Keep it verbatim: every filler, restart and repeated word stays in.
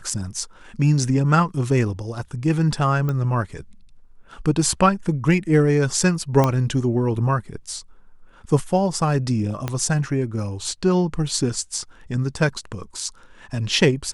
sense means the amount available at the given time in the market. But despite the great area since brought into the world markets, the false idea of a century ago still persists in the textbooks and shapes